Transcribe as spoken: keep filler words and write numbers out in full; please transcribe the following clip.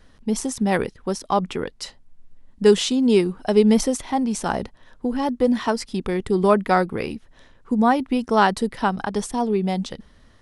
Missus Merritt was obdurate, though she knew of a Missus Handyside who had been housekeeper to Lord Gargrave, who might be glad to come at the Salary mansion.